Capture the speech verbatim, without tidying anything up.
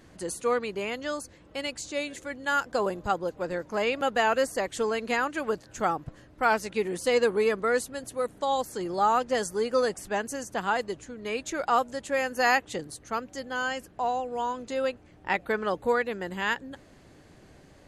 to Stormy Daniels in exchange for not going public with her claim about a sexual encounter with Trump. Prosecutors say the reimbursements were falsely logged as legal expenses to hide the true nature of the transactions. Trump denies all wrongdoing at criminal court in Manhattan.